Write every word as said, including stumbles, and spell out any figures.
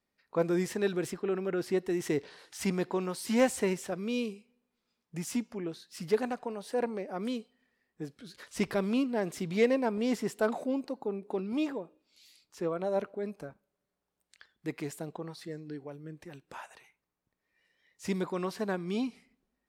Cuando dice en el versículo número siete, dice, si me conocieseis a mí, discípulos, si llegan a conocerme a mí, si caminan, si vienen a mí, si están junto con, conmigo, se van a dar cuenta de que están conociendo igualmente al Padre. Si me conocen a mí,